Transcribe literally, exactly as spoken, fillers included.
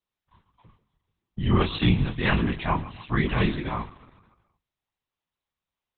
You were seeing that the enemy camp three days ago.